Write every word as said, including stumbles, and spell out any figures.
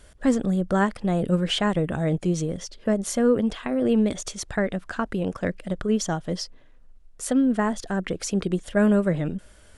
Presently a black night overshadowed our enthusiast, who had so entirely missed his part of copying clerk at a police office. Some vast object seemed to be thrown over him.